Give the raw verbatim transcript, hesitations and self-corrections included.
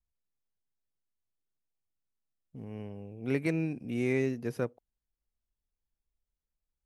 हम्म, लेकिन ये जैसा